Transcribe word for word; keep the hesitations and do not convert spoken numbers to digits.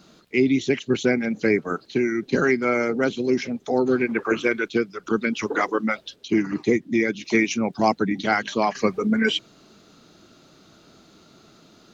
eighty-six percent in favor, to carry the resolution forward and to present it to the provincial government to take the educational property tax off of the municipal